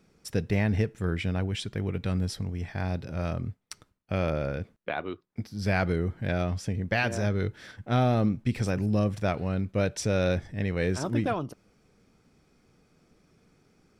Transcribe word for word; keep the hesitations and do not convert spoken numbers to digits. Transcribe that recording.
it's the Dan Hip version. I wish that they would have done this when we had um, uh, Zabu. Zabu. Yeah, I was thinking Bad yeah. Zabu um, because I loved that one. But uh, anyways, I don't we, think that one's.